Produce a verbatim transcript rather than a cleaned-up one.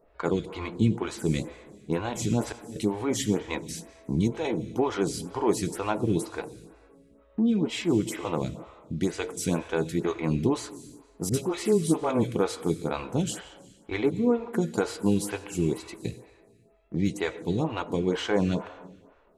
короткими импульсами, иначе нас опять вышвырнет, не дай Боже сбросится нагрузка. Не учи ученого, без акцента ответил индус, закусил зубами простой карандаш и легонько коснулся джойстика. Витя, плавно повышая нап...